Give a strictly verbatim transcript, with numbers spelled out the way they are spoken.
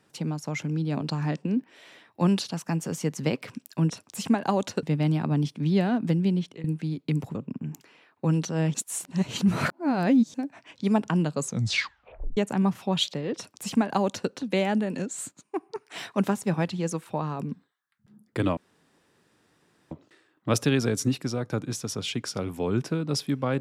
Thema Social Media unterhalten. Und das Ganze ist jetzt weg und sich mal out. Wir wären ja aber nicht wir, wenn wir nicht irgendwie Impro würden. Und äh, jetzt, ich mag ich, jemand anderes uns jetzt einmal vorstellt, sich mal outet, wer er denn ist und was wir heute hier so vorhaben. Genau. Was Theresa jetzt nicht gesagt hat, ist, dass das Schicksal wollte, dass wir beide